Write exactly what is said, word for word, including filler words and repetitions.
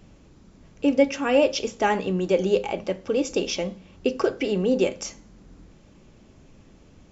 If the triage is done immediately at the police station, it could be immediate